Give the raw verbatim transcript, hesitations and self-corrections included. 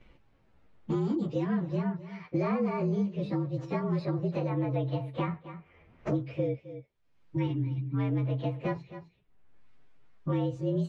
Mmh, viens, viens. Là, là, l'île que j'ai envie de faire, moi j'ai envie d'aller à Madagascar. Donc, euh, ouais, ouais, Madagascar. Ouais, je l'ai mis